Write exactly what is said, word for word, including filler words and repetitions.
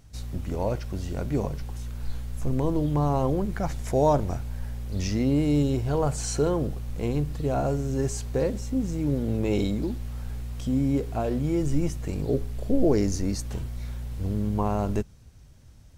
bióticos e abióticos, formando uma única forma de relação entre as espécies e um meio que ali existem ou coexistem numa